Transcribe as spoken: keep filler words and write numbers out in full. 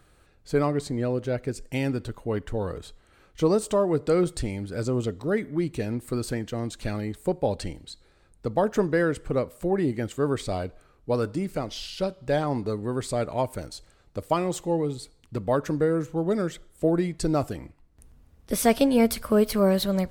Saint Augustine Yellow Jackets, and the Tocoi Toros. So let's start with those teams, as it was a great weekend for the Saint Johns County football teams. The Bartram Bears put up forty against Riverside, while the Defount shut down the Riverside offense. The final score was the Bartram Bears were winners, forty to nothing. The second year Tocoi Toros won their